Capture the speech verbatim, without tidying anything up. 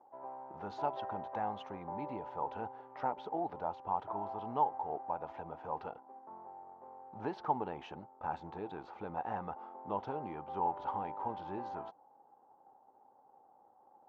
The subsequent downstream media filter traps all the dust particles that are not caught by the Flimmer filter. This combination, patented as Flimmer M, not only absorbs high quantities of